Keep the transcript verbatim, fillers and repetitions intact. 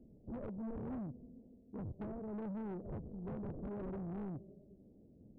أجمعين واختار له أفضل الخيرين